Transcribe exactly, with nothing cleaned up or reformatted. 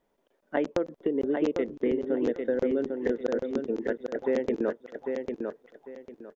I thought they navigated based on my pheromone frequency, but apparently not. Apparently not. Apparently not.